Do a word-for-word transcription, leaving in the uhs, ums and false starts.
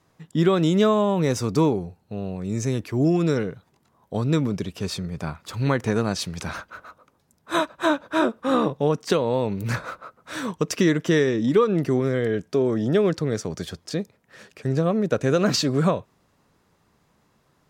이런 인형에서도 어, 인생의 교훈을 얻는 분들이 계십니다. 정말 대단하십니다. 어쩜 어떻게 이렇게 이런 교훈을 또 인형을 통해서 얻으셨지? 굉장합니다. 대단하시고요.